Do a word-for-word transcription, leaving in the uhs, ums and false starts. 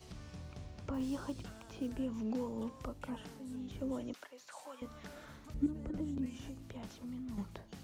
поехать тебе в голову, пока что ничего не происходит. Ну подожди еще пять минут.